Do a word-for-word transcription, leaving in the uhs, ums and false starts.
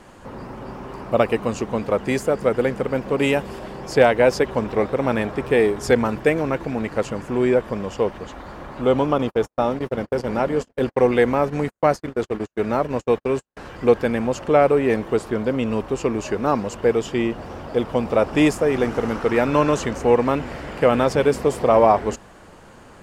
para que con su contratista, a través de la interventoría, se haga ese control permanente y que se mantenga una comunicación fluida con nosotros. Lo hemos manifestado en diferentes escenarios. El problema es muy fácil de solucionar, nosotros lo tenemos claro y en cuestión de minutos solucionamos, pero si el contratista y la interventoría no nos informan que van a hacer estos trabajos